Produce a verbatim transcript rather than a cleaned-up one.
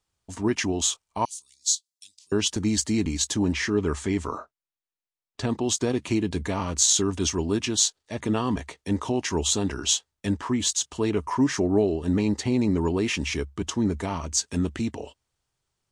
of rituals, offerings, and prayers to these deities to ensure their favor. Temples dedicated to gods served as religious, economic, and cultural centers, and priests played a crucial role in maintaining the relationship between the gods and the people.